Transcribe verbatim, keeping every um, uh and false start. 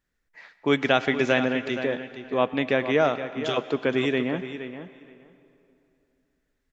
कोई graphic designer है, ठीक है, तो आपने क्या किया, जॉब तो कर ही रही हैं,